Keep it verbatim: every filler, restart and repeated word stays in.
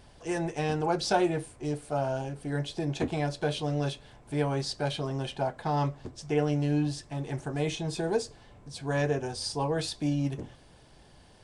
And, and the website, if, if, uh, if you're interested in checking out Special English, V O A special english dot com. It's a daily news and information service. It's read at a slower speed